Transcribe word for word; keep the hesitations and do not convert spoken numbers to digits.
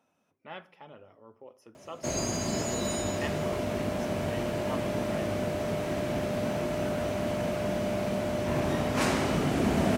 Nav Canada reports that subsidies and